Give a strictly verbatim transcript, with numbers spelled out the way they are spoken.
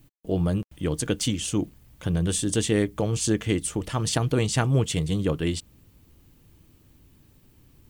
我们有这个技术，可能的是这些公司可以出他们相对应下目前已经有的一些